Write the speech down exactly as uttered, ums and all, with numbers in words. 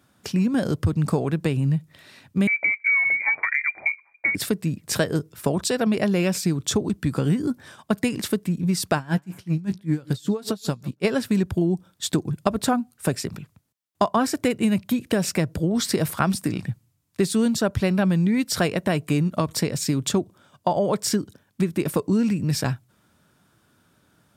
klimaet på den korte bane, men dels fordi træet fortsætter med at lagre C O to i byggeriet, og dels fordi vi sparer de klimadyre ressourcer, som vi ellers ville bruge, stål og beton for eksempel. Og også den energi, der skal bruges til at fremstille det. Desuden så planter man nye træer, der igen optager C O to, og over tid vil det derfor udligne sig.